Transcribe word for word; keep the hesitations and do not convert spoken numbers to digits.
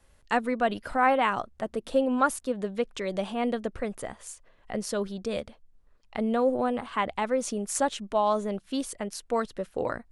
Everybody cried out that the king must give the victor in the hand of the princess, and so he did. And no one had ever seen such balls and feasts and sports before.